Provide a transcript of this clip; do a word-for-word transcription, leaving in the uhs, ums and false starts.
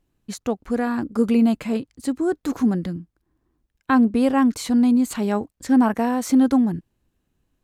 स्ट'कफोरा गोग्लैनायखाय जोबोद दुखु मोनदों। आं बे रां थिसननायनि सायाव सोनारगासिनो दंमोन।